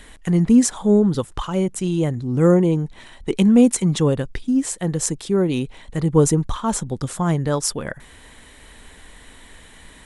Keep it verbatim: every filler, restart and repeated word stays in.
And in these homes of piety and learning, the inmates enjoyed a peace and a security that it was impossible to find elsewhere.